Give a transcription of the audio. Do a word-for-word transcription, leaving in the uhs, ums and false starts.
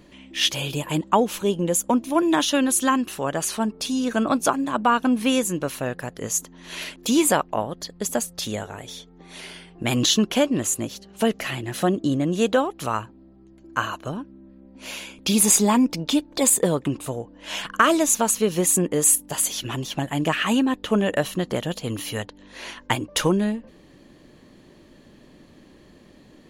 Stell dir ein aufregendes und wunderschönes Land vor, das von Tieren und sonderbaren Wesen bevölkert ist. Dieser Ort ist das Tierreich. Menschen kennen es nicht, weil keiner von ihnen je dort war. Aber dieses Land gibt es irgendwo. Alles, was wir wissen, ist, dass sich manchmal ein geheimer Tunnel öffnet, der dorthin führt. Ein Tunnel,